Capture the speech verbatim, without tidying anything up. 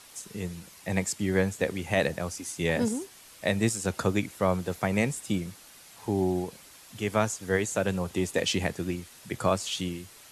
in an experience that we had at L C C S. Mm-hmm. And this is a colleague from the finance team who gave us very sudden notice that she had to leave because she